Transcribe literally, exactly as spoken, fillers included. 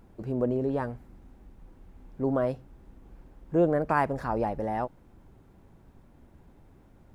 พิมพ์บนนี้หรือยังรู้ไหมเรื่องนั้นกลายเป็นข่าวใหญ่ไปแล้ว